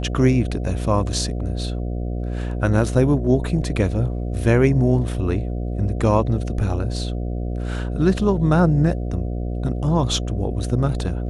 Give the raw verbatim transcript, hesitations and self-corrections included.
grieved at their father's sickness, and as they were walking together very mournfully in the garden of the palace, a little old man met them and asked what was the matter.